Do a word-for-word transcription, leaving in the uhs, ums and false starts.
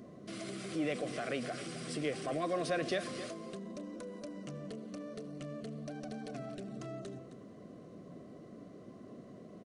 y de Costa Rica. Así que vamos a conocer al chef.